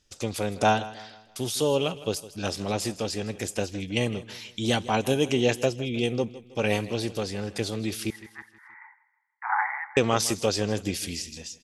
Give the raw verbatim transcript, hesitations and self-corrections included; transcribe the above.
que enfrentar tú sola, pues las malas situaciones que estás viviendo. Y aparte de que ya estás viviendo, por ejemplo, situaciones que son difíciles, más situaciones difíciles.